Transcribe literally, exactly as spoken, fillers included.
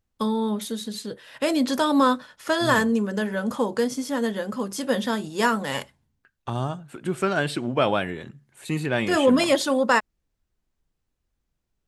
哦，是是是，哎，你知道吗？芬嗯，兰你们的人口跟新西兰的人口基本上一样，哎，啊，就芬兰是五百万人，新西兰也对，我们是吗？也是五百。